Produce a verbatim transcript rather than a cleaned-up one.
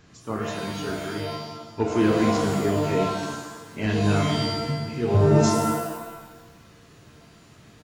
start us having surgery. Hopefully everything's going to be okay, and um, he'll listen.